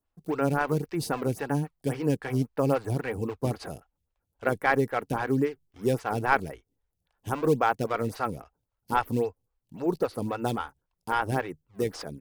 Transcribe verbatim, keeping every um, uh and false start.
पुनरावर्ती संरचना कहीँ न कहीँ तल झर्ने हुनुपर्छ र कार्यकर्ताहरूले यस आधारलाई हाम्रो वातावरणसँग आफ्नो मूर्त सम्बन्धमा आधारित देख्छन्।